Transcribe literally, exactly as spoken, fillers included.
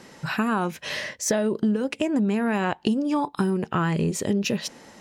have. So look in the mirror in your own eyes and just